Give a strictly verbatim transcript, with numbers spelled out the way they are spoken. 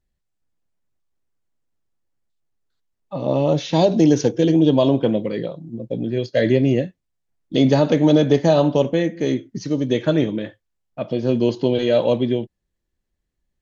अ, शायद नहीं ले सकते, लेकिन मुझे मालूम करना पड़ेगा, मतलब मुझे उसका आइडिया नहीं है। लेकिन जहां तक मैंने देखा है आमतौर पे कि- किसी को भी देखा नहीं हूं मैं अपने जैसे दोस्तों में या और भी जो